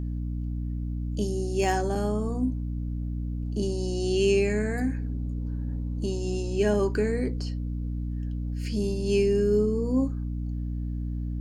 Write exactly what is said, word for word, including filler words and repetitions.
yellow, year, yogurt, few,